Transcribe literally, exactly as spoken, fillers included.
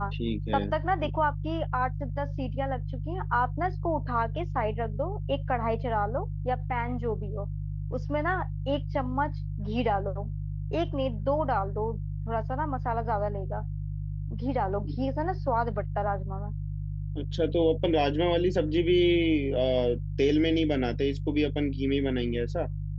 ठीक है। तब तक ना देखो आपकी आठ से दस सीटियां लग चुकी हैं। आप ना इसको उठा के साइड रख दो, एक कढ़ाई चढ़ा लो या पैन जो भी हो, उसमें ना एक चम्मच घी डालो। एक नहीं, दो डाल दो, थोड़ा सा ना मसाला ज्यादा लेगा। घी डालो, घी से ना स्वाद बढ़ता है राजमा में। अच्छा, तो अपन राजमा वाली सब्जी भी आ, तेल में नहीं बनाते, इसको भी अपन घी में ही बनाएंगे ऐसा?